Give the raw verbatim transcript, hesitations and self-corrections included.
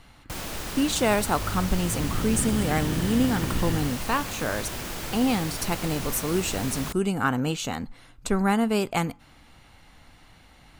He shares how companies increasingly are leaning on co-manufacturers and tech-enabled solutions, including automation, to renovate and